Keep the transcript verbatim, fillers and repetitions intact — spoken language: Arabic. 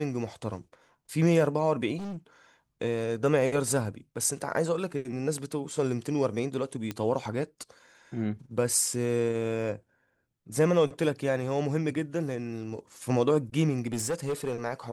محترم. في مية واربعة واربعين، آه، ده معيار ذهبي. بس انت عايز اقول لك ان الناس بتوصل ل ميتين واربعين دلوقتي، بيطوروا حاجات. امم. بس آه، زي ما انا قلت لك، يعني هو مهم جدا، لان الم- في موضوع الجيمنج بالذات هيفرق معاك